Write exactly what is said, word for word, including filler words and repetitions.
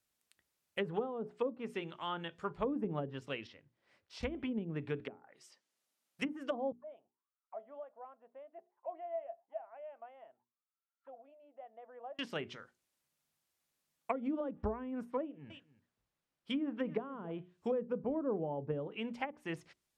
as well as focusing on proposing legislation, championing the good guys. This is the whole thing. Are you like Ron DeSantis? Oh, yeah, yeah, yeah. Yeah, I am, I am. So we need that in every legislature. Are you like Brian Slayton? He is the guy who has the border wall bill in Texas